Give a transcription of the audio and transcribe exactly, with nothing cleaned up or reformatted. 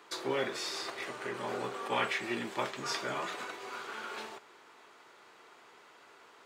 As cores, deixa eu pegar um outro pote de limpar pincel.